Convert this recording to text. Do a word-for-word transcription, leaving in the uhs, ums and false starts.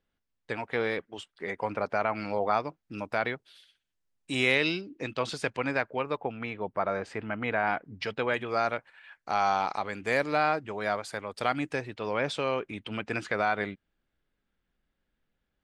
tengo que bus- eh, contratar a un abogado, un notario, y él entonces se pone de acuerdo conmigo para decirme, mira, yo te voy a ayudar a, a venderla, yo voy a hacer los trámites y todo eso, y tú me tienes que dar el